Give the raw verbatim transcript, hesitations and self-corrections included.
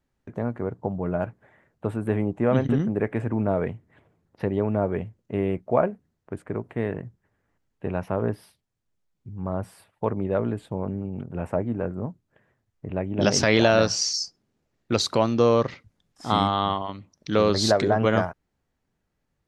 que tenga que ver con volar. Entonces, definitivamente Ujú. tendría que ser un ave. Sería un ave. Eh, ¿cuál? Pues creo que de las aves más formidables son las águilas, ¿no? El águila Las americana. águilas, los cóndor, Sí, ah, el los águila que, bueno, blanca.